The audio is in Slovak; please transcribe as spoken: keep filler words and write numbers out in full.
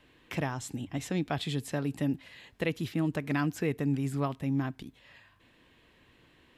krásny. Aj sa mi páči, že celý ten tretí film tak rámcuje ten vizuál tej mapy.